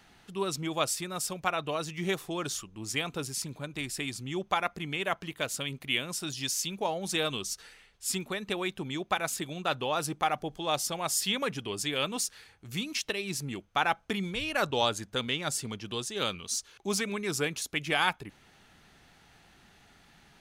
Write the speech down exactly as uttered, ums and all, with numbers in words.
duas mil vacinas são para a dose de reforço, duzentas e cinquenta e seis mil para a primeira aplicação em crianças de cinco a onze anos, cinquenta e oito mil para a segunda dose para a população acima de doze anos, vinte e três mil para a primeira dose também acima de doze anos. Os imunizantes pediátricos